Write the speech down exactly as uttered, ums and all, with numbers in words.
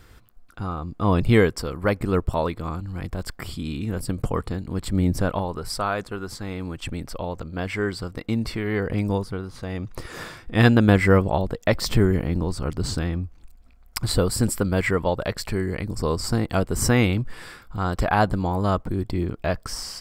Um, oh, and here it's a regular polygon, right? That's key, that's important, which means that all the sides are the same, which means all the measures of the interior angles are the same, and the measure of all the exterior angles are the same. So since the measure of all the exterior angles are the same, are the same uh, to add them all up, we would do x